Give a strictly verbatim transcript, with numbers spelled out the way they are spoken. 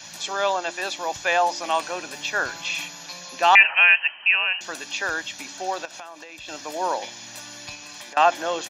Israel, and if Israel fails, then I'll go to the church. God for the church before the foundation of the world. God knows